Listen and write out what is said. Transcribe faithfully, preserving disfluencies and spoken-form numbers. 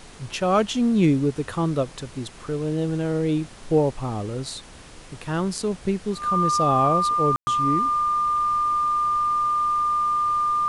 In charging you with the conduct of these preliminary war parlours, the Council of People's Commissars orders you